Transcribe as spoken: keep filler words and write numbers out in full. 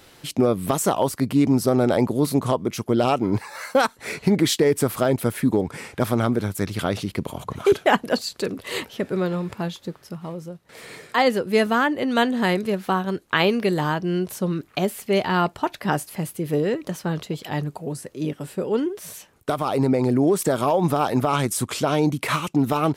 nicht nur Wasser ausgegeben, sondern einen großen Korb mit Schokoladen hingestellt zur freien Verfügung. Davon haben wir tatsächlich reichlich Gebrauch gemacht. Ja, das stimmt. Ich habe immer noch ein paar Stück zu Hause. Also, wir waren in Mannheim. Wir waren eingeladen zum S W R Podcast Festival. Das war natürlich eine große Ehre für uns. Da war eine Menge los. Der Raum war in Wahrheit zu klein. Die Karten waren